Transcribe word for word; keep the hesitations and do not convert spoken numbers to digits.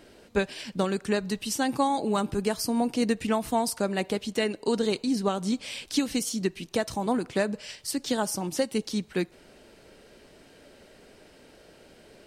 dans le club depuis cinq ans ou un peu garçon manqué depuis l'enfance comme la capitaine Audrey Iswardi qui officie depuis quatre ans dans le club, ce qui rassemble cette équipe.